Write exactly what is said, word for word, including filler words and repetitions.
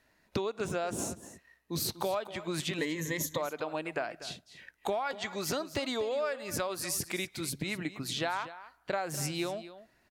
todas as os códigos de leis na história da humanidade. Códigos anteriores aos escritos bíblicos já traziam